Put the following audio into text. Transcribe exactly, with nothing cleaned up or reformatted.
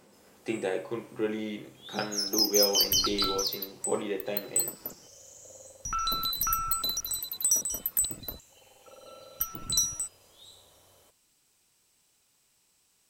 thing that I couldn't really can't do well and they was in poly that time and